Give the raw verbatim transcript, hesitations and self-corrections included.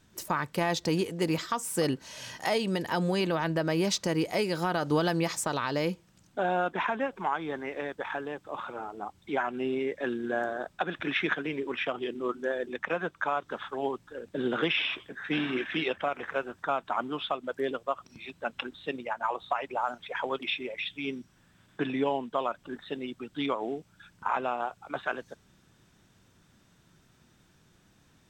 يدفع كاش يقدر يحصل أي من أمواله عندما يشتري أي غرض ولم يحصل عليه؟ بحالات معينة، بحالات أخرى لا. يعني قبل كل شيء خليني أقول شغلي إنه الكريدت كارد فرود، الغش في في إطار الكريدت كارد عم يوصل مبالغ ضخمة جدا كل سنة. يعني على الصعيد العالمي في حوالي شيء عشرين بليون دولار كل سنة بيضيعوا على مسألة